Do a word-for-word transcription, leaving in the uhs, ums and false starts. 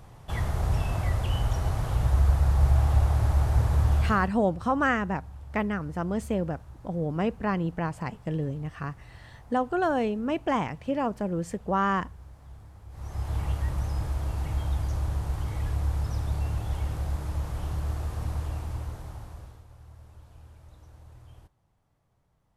ถาโถมเข้ามาแบบกระหน่ำซัมเมอร์เซลแบบโอ้โหไม่ปราณีปราศัยกันเลยนะคะเราก็เลยไม่แปลกที่เราจะรู้สึกว่า